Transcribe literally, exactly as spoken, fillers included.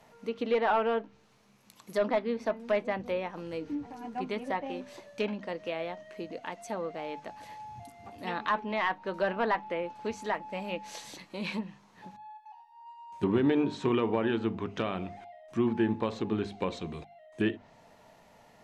देखि लिएर और जोंका की सब पहचानते हैं। हमने विदेश जाके ट्रेनिंग करके आया, फिर अच्छा हो गया। तो आपने आपको गर्व लगता है, खुश लगते हैं। The women solar warriors of Bhutan prove the impossible is possible. They